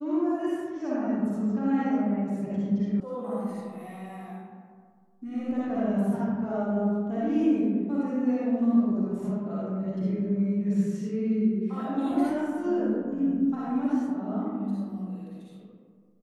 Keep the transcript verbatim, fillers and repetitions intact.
動画で好きじゃないと続かないじゃないですか、結局。そうなんですよね。ね、だからサッカーだったり、まあ、全然女の子でもサッカーでも野球でもいいですし、あ、いまあ、必ました。ず、うん、あ、いました。いました。なんかやってる人。